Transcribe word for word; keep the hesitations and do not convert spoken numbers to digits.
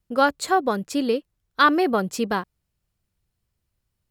ଗଛ ବଞ୍ଚିଲେ ଆମେ ବଞ୍ଚିବା ।